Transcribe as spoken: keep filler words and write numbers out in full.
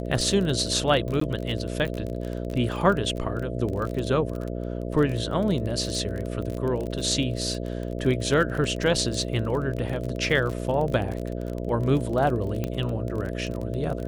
As soon as the slight movement is effected, the hardest part of the work is over, for it is only necessary for the girl to cease to exert her stresses in order to have the chair fall back or move laterally in one direction or the other.